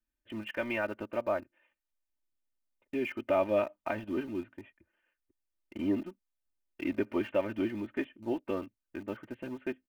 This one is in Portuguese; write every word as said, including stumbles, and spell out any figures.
ritmo de caminhada até o trabalho. Eu escutava as duas músicas indo e depois escutava as duas músicas voltando. Então eu escutei essas músicas